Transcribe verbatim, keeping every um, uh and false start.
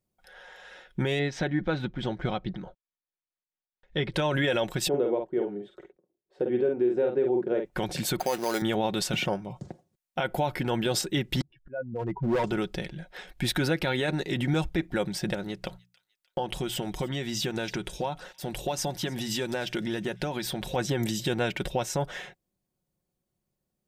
Mais ça lui passe de plus en plus rapidement. Hector, lui, a l'impression d'avoir pris en muscle. Ça lui donne des airs d'héros grec quand il se croise dans le miroir de sa chambre. À croire qu'une ambiance épique plane dans les couloirs de l'hôtel, puisque Zakarian est d'humeur péplum ces derniers temps. Entre son premier visionnage de Troie, son trois centième visionnage de Gladiator et son troisième visionnage de trois cents,